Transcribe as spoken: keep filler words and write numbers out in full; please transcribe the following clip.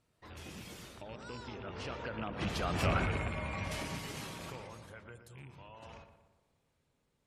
औरतों की रक्षा करना भी जानता है। कौन है बे तुम?